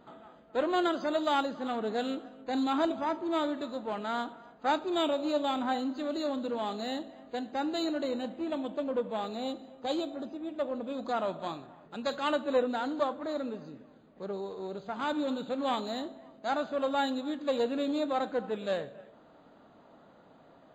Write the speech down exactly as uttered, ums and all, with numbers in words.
பெருமானார் ஸல்லல்லாஹு அலைஹி வஸல்லம் அவர்கள் தன் மகள் ஃபாத்திமா வீட்டுக்கு போனா ஃபாத்திமா ரலியல்லாஹு அன்ஹா எஞ்சி வெளியே வந்துருவாங்க. தன் தந்தையினுடைய நெற்றியில முத்தம் கொடுப்பாங்க, கையை பிடிச்சு வீட்டுல கொண்டு போய் உட்கார வைப்பாங்க. அந்த காலத்துல இருந்த அன்பு அப்படியே இருந்துச்சு. ஒரு ஒரு சஹாபி வந்து சொல்லுவாங்க, யார சொல்லலாம், எங்க வீட்டுல எதுலையுமே பரக்கத்து இல்லை,